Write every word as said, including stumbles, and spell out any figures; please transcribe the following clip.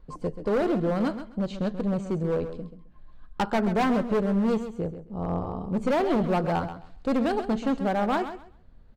то ребенок начнет приносить двойки. А когда на первом месте материальные блага, то ребенок начнет воровать